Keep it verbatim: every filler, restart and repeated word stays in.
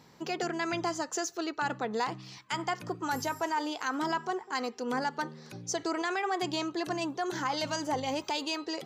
के टुर्नामेंट हा सक्सेसफुली पार पडला आहे आणि त्यात खूप मजा पण आली आम्हाला पण आणि तुम्हाला पण. सो टुर्नामेंटमध्ये गेम प्ले पण एकदम हाय लेवल झाले आहे. काही गेम प्ले